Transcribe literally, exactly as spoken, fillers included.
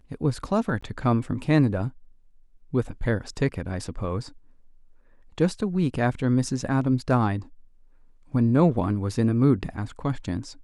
It was clever to come from Canada, with a Paris ticket, I suppose, just a week after Missus Adams died, when no one was in a mood to ask questions.